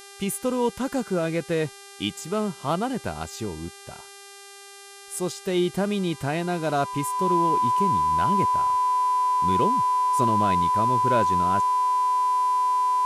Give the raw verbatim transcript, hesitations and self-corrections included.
ピストルを高く上げて一番離れた足を撃った。そして痛みに耐えながらピストルを池に投げた。無論その前にカモフラージュの足